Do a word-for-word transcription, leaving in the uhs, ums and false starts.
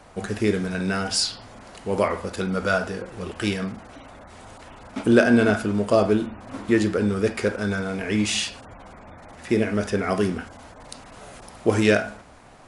وكثير من الناس وضعفت المبادئ والقيم، إلا أننا في المقابل يجب أن نذكر أننا نعيش في نعمة عظيمة، وهي